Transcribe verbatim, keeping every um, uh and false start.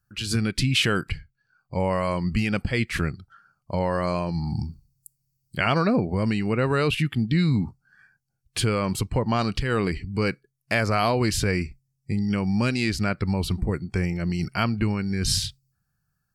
purchasing a t-shirt or um, being a patron or um, I don't know. I mean, whatever else you can do to um, support monetarily. But as I always say, and, you know, money is not the most important thing. I mean, I'm doing this